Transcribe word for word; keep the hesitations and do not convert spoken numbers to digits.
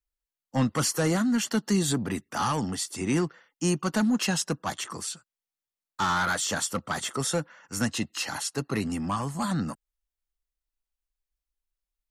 Он постоянно что-то изобретал, мастерил и потому часто пачкался. А раз часто пачкался, значит, часто принимал ванну.